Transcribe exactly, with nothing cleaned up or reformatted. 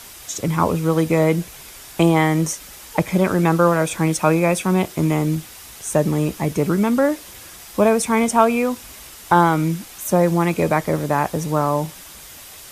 and how it was really good. And I couldn't remember what I was trying to tell you guys from it. And then suddenly I did remember what I was trying to tell you. Um, so I want to go back over that as well.